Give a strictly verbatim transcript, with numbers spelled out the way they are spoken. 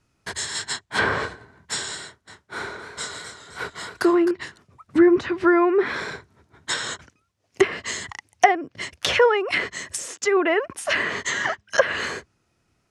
Going room to room and killing students.